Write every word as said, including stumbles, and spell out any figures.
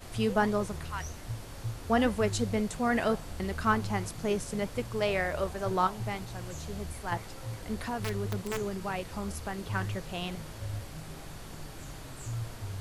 few bundles of cotton, one of which had been torn open and the contents placed in a thick layer over the long bench on which he had slept, and covered with a blue and white homespun counterpane.